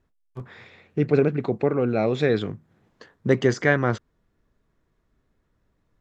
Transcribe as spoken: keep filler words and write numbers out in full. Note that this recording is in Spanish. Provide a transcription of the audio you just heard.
Y pues él me explicó por los lados eso, de que es que además